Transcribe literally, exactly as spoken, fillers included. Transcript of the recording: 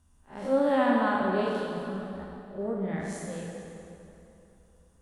I feel that I'm not waking from an ordinary sleep.